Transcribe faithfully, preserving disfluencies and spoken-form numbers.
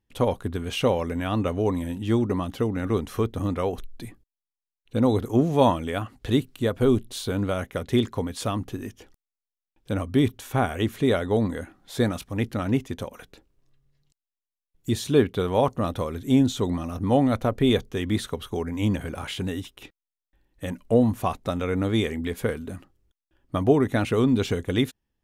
taket över salen i andra våningen gjorde man troligen runt sjuttonhundraåttio. Den något ovanliga, prickiga putsen verkar ha tillkommit samtidigt. Den har bytt färg flera gånger, senast på nittonhundranittiotalet. I slutet av artonhundratalet insåg man att många tapeter i Biskopsgården innehöll arsenik. En omfattande renovering blev följden. Man borde kanske undersöka livs